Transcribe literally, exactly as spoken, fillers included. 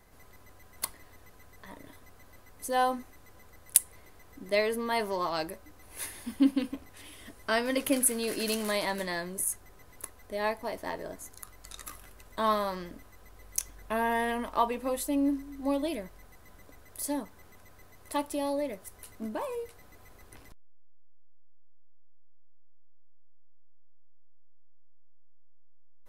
I don't know. So, there's my vlog. I'm gonna continue eating my M and M's. They are quite fabulous. Um, and I'll be posting more later. So, talk to y'all later. Bye!